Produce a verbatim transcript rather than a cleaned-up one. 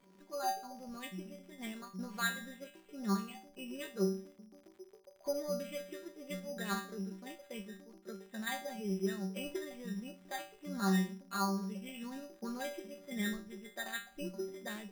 população do Norte de Cinema no Vale do Jequitinhonha e Rio Doce. Com o objetivo de divulgar produções feitas por profissionais da região, entre os dias vinte e sete de maio a onze de junho, o Noite de Cinema visitará cinco cidades